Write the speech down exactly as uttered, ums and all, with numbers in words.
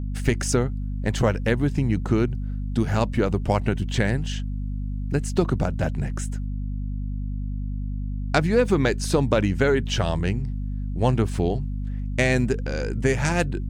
fixer, and tried everything you could to help your other partner to change? Let's talk about that next. Have you ever met somebody very charming, wonderful, and uh, they had